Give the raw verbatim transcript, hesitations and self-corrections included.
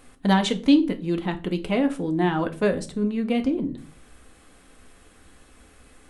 And I should think that you'd have to be careful now at first whom you get in.